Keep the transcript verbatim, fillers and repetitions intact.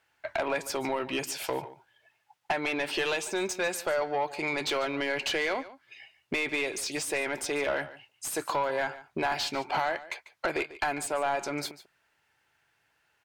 a little more beautiful. I mean, if you're listening to this while walking the John Muir Trail, maybe it's Yosemite or Sequoia National Park or the Ansel Adams